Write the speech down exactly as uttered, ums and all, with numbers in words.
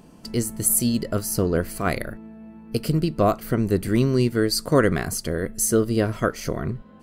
is the Seed of Solar Fire. It can be bought from the Dreamweaver's quartermaster, Sylvia Hartshorn,